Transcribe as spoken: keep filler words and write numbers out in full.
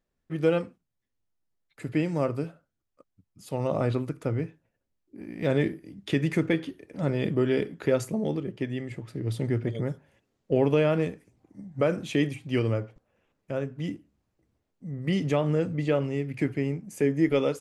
Bir dönem köpeğim vardı. Sonra ayrıldık tabii. Ee, Yani kedi köpek hani böyle kıyaslama olur ya. Kediyi mi çok seviyorsun köpek mi? Evet. Orada yani ben şey diyordum hep. Yani bir bir canlı bir canlıyı bir köpeğin sevdiği kadar